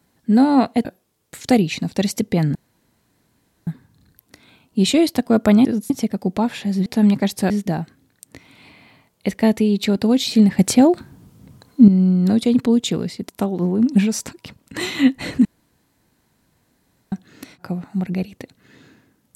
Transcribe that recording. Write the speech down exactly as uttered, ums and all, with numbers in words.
Но это вторично, второстепенно. Еще есть такое понятие, как упавшая звезда, мне кажется, звезда. Это когда ты чего-то очень сильно хотел, но у тебя не получилось, и ты стал злым и жестоким. Маргариты.